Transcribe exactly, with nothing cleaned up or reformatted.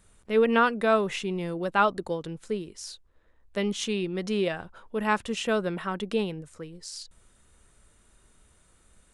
They would not go, she knew, without the golden fleece. Then she, Medea, would have to show them how to gain the fleece.